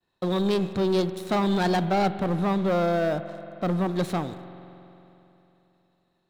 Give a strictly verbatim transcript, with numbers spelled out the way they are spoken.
On met une poignée de faune là-bas pour vendre, euh, pour vendre le faune.